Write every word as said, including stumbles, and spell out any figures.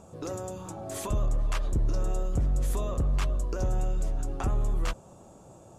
love, fuck, love, fuck, love. I'm a